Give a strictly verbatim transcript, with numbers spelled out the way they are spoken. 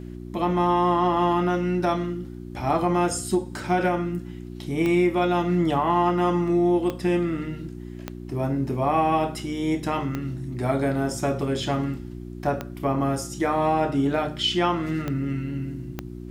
Brahmanandam Paramasukkhadam Kevalam Jnanamurtim Dvandvatitam Gagana Sadrisham Tattvamasya Dilaksham.